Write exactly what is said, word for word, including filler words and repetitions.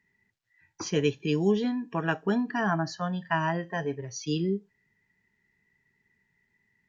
Se distribuyen por la cuenca amazónica alta de Brasil,